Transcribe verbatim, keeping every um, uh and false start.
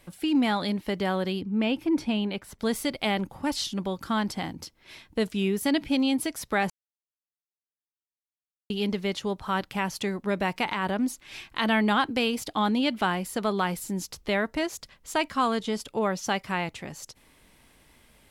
Female infidelity may contain explicit and questionable content. The views and opinions expressed by the individual podcaster Rebecca Adams and are not based on the advice of a licensed therapist, psychologist, or psychiatrist.